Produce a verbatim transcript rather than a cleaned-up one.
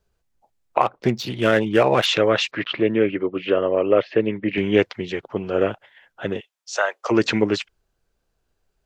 Baktın ki yani yavaş yavaş güçleniyor gibi bu canavarlar. Senin gücün yetmeyecek bunlara. Hani sen kılıç mılıç